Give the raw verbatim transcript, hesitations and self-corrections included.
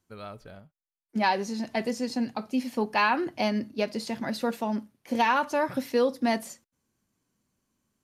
Inderdaad, ja. Ja, het is, dus een, het is dus een actieve vulkaan. En je hebt dus zeg maar een soort van krater gevuld met